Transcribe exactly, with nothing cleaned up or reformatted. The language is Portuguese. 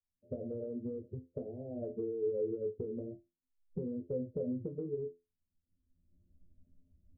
tá morando em outro estado, aí vai ter uma, tem um condicionamento bonito.